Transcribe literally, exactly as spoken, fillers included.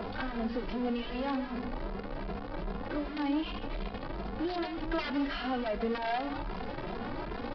อ่านหนังสือทางวันนี้หรือยังรู้ไหมเรื่องมันกลายเป็นข่าวใหญ่ไปแล้ว